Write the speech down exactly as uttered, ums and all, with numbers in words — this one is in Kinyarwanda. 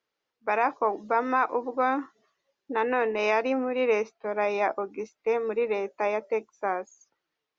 Barack Obama ubwo nanone yari muri resitora ya Austin muri leta ya Texas.